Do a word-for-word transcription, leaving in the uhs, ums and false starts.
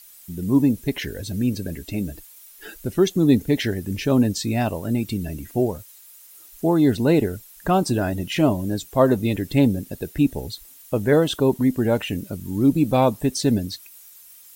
the moving picture as a means of entertainment. The first moving picture had been shown in Seattle in eighteen ninety-four. Four years later, Considine had shown, as part of the entertainment at the People's, a Veriscope reproduction of Ruby Bob Fitzsimmons